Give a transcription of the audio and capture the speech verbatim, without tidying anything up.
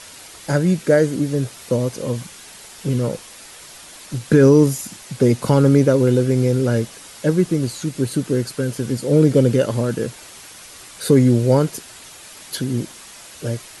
Have you guys even thought of, you know, bills, the economy that we're living in? Like everything is super, super expensive. It's only gonna get harder. So you want to like